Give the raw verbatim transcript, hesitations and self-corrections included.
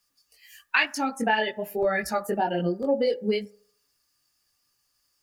I've talked about it before. I talked about it a little bit with